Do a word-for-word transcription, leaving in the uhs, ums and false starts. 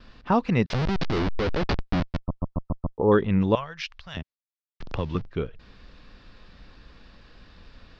How can it or enlarged plan public good?